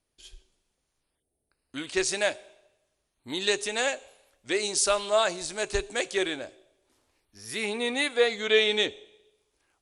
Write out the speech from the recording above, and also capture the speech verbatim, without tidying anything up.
ülkesine, milletine ve insanlığa hizmet etmek yerine zihnini ve yüreğini